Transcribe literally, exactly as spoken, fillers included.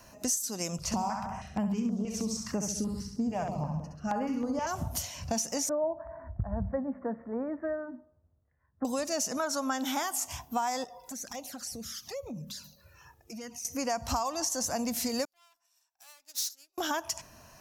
bis zu dem Tag, an dem Jesus Christus wiederkommt. Halleluja. Das ist so, wenn ich das lese, berührt es immer so mein Herz, weil das einfach so stimmt. Jetzt, wie der Paulus das an die Philipper geschrieben hat,